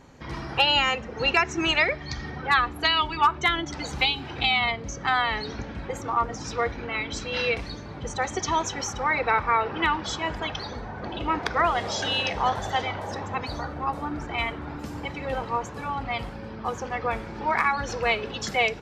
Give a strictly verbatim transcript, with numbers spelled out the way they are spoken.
and we got to meet her. Yeah, so we walked down into this bank, and um, this mom is just working there, and she just starts to tell us her story about how, you know, she has like an eight month girl, and she all of a sudden starts having heart problems, and they have to go to the hospital, and then all of a sudden they're going four hours away each day